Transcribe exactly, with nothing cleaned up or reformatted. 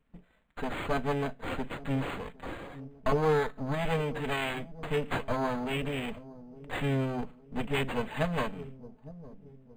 to seven sixty-six. Our reading today takes Our Lady to the gates of heaven.